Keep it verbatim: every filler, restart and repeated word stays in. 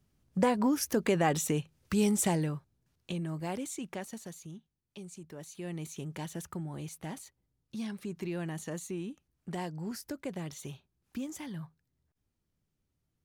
Da gusto quedarse, piénsalo. En hogares y casas así, en situaciones y en casas como estas, y anfitrionas así, da gusto quedarse, piénsalo.